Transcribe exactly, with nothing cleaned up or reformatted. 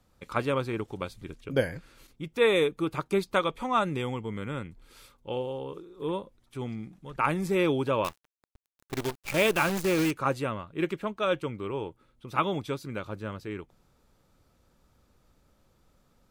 가지야마 세이로코 말씀드렸죠. 네. 이때 그 다케시타가 평화한 내용을 보면은 어, 어, 좀 뭐 난세의 오자와 그리고 대난세의 가지야마 이렇게 평가할 정도로 좀 사고뭉치였습니다. 가지야마 세이로코.